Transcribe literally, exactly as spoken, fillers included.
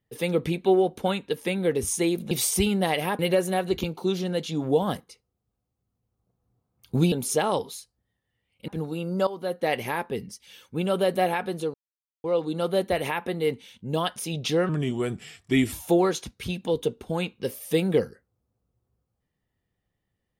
finger. People will point the finger to save. You've seen that happen. It doesn't have the conclusion that you want. We themselves. And we know that that happens. We know that that happens around the world. We know that that happened in Nazi Germany when they forced people to point the finger.